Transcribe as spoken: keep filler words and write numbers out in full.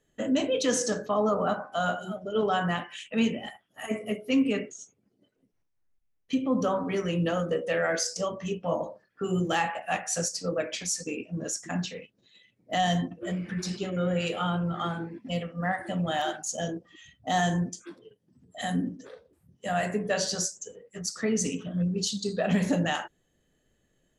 Maybe just to follow up a, a little on that. I mean, I, I think it's, people don't really know that there are still people who lack access to electricity in this country, and and particularly on on Native American lands, and and and you know, I think that's just, it's crazy. I mean, we should do better than that.